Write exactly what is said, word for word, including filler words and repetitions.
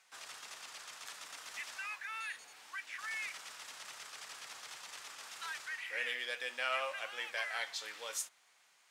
For any of you that didn't know, I believe that actually was